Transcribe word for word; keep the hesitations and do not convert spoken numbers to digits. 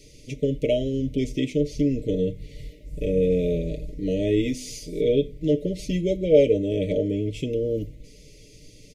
de comprar um PlayStation cinco, né? É, mas eu não consigo agora, né? Realmente não,